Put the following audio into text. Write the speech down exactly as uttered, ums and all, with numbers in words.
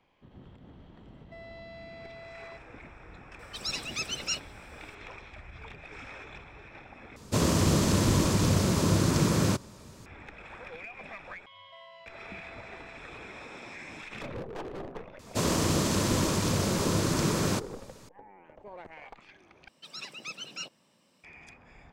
I thought I had it.